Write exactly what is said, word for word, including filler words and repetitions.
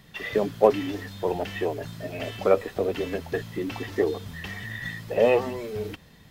ci sia un po' di disinformazione, eh, quella che sto vedendo in, questi, in queste ore. Ehm,